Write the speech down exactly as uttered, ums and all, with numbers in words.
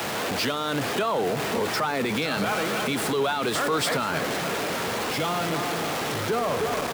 John Doe will try it again. He flew out his first time. John Doe.